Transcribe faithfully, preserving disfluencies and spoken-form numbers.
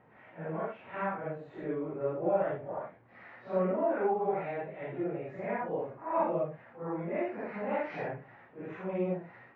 and much happens to the boiling point. So in a moment, we'll go ahead and do an example of a problem where we make the connection between